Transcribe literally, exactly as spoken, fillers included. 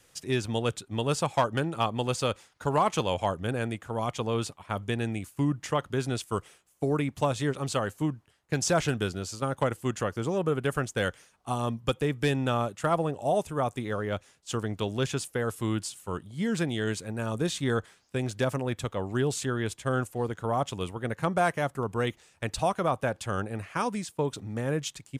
is Melissa Hartman, uh, Melissa Caracciolo Hartman, and the Caracciolos have been in the food truck business for forty plus years. I'm sorry, food concession business. It's not quite a food truck. There's a little bit of a difference there, um, but they've been uh, traveling all throughout the area, serving delicious fair foods for years and years, and now this year, things definitely took a real serious turn for the Caracciolos. We're going to come back after a break and talk about that turn and how these folks managed to keep